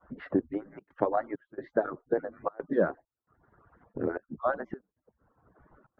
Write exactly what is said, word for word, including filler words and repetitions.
işte binlik falan yükselişler dönemi vardı ya. E, maalesef